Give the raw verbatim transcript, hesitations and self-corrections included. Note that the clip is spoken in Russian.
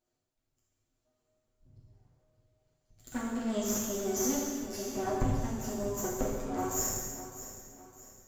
Английский язык, девятый, одиннадцатый класс.